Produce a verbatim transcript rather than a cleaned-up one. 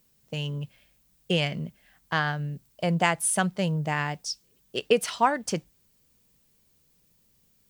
thing in. Um, and that's something that it's hard to